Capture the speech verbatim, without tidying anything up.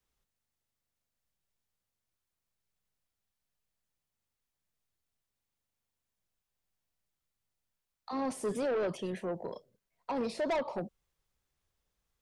哦，死寂我有听说过。哦，你说到恐